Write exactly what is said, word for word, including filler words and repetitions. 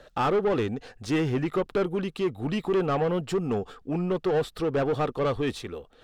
আরও বলেন যে, হেলিকপ্টারগুলিকে গুলি করে নামানোর জন্য উন্নত অস্ত্র ব্যবহার করা হয়েছিল।